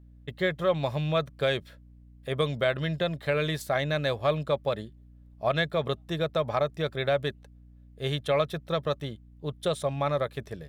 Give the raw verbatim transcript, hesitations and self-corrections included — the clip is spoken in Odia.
କ୍ରିକେଟର ମହମ୍ମଦ୍ କୈଫ୍ ଏବଂ ବ୍ୟାଡ୍‌ମିଣ୍ଟନ୍ ଖେଳାଳୀ ସାଇନା ନେହୱାଲଙ୍କ ପରି ଅନେକ ବୃତ୍ତିଗତ ଭାରତୀୟ କ୍ରୀଡ଼ାବିତ୍ ଏହି ଚଳଚ୍ଚିତ୍ର ପ୍ରତି ଉଚ୍ଚ ସମ୍ମାନ ରଖିଥିଲେ ।